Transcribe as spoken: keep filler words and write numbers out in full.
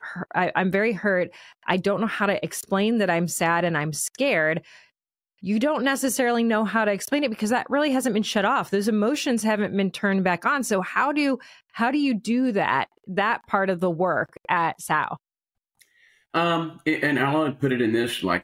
I, I'm very hurt. I don't know how to explain that I'm sad and I'm scared. You don't necessarily know how to explain it because that really hasn't been shut off. Those emotions haven't been turned back on. So how do how do you do that that part of the work at S A U? Um, and I'll put it in this, like